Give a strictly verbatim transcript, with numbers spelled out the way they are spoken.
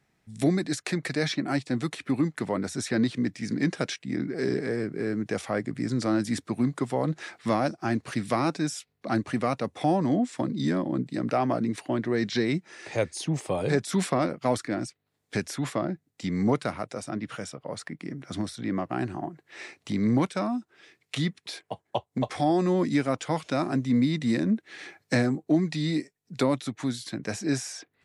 Womit ist Kim Kardashian eigentlich denn wirklich berühmt geworden? Das ist ja nicht mit diesem InTouch-Stil äh, äh, der Fall gewesen, sondern sie ist berühmt geworden, weil ein privates, ein privater Porno von ihr und ihrem damaligen Freund Ray J. Per Zufall. Per Zufall rausgegangen ist. Per Zufall. Die Mutter hat das an die Presse rausgegeben. Das musst du dir mal reinhauen. Die Mutter gibt ein Porno ihrer Tochter an die Medien, ähm, um die dort zu positionieren. Das ist